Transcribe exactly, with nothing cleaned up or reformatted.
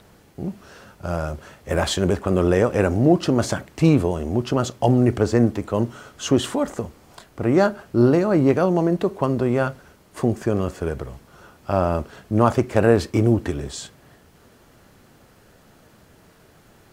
Uh, era así una vez cuando Leo era mucho más activo y mucho más omnipresente con su esfuerzo. Pero ya Leo ha llegado un momento cuando ya funciona el cerebro. Uh, no hace carreras inútiles.